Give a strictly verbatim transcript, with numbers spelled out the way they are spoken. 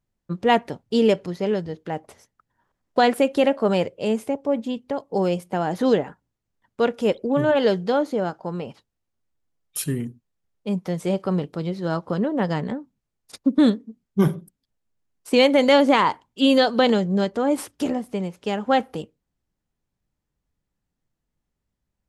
Un plato y le puse los dos platos. ¿Cuál se quiere comer? ¿Este pollito o esta basura? Porque uno de los dos se va a comer. Sí. Entonces se comió el pollo sudado con una gana. ¿Sí me entiendes? O sea, y no, bueno, no todo es que los tenés que dar fuerte.